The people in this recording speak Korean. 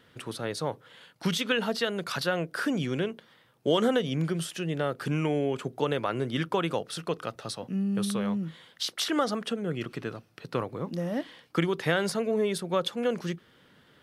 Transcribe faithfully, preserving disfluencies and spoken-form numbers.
조사에서 구직을 하지 않는 가장 큰 이유는 원하는 임금 수준이나 근로 조건에 맞는 일거리가 없을 것 같아서였어요. 음. 십칠만 삼천 명이 이렇게 대답했더라고요. 네. 그리고 대한상공회의소가 청년 구직